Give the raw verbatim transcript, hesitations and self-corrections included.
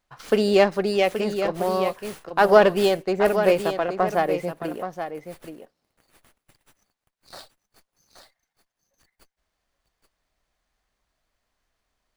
fría, fría, que fría, es como, fría, que es como aguardiente y cerveza aguardiente para, y pasar cerveza ese para pasar ese frío.